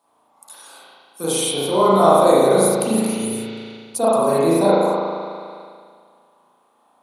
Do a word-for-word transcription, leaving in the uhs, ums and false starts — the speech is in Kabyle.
Ccetwa neɣ tagrest kifkif, d taqbaylit akk.